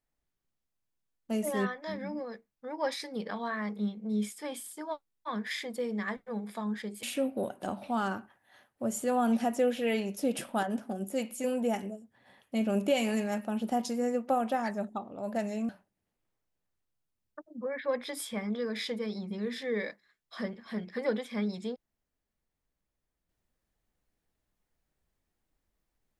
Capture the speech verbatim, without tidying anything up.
类似于。对呀，那如果如果是你的话，你你最希望世界以哪种方式结？是我的话，我希望它就是以最传统、最经典的那种电影里面方式，它直接就爆炸就好了。我感觉应不是说之前这个事件已经是很很很久之前已经